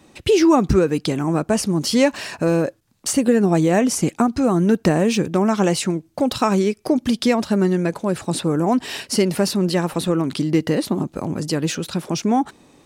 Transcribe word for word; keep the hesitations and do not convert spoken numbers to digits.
Puis joue un peu avec elle, hein, on va pas se mentir. Euh, Ségolène Royal, c'est un peu un otage dans la relation contrariée, compliquée entre Emmanuel Macron et François Hollande. C'est une façon de dire à François Hollande qu'il déteste, on va, on va se dire les choses très franchement.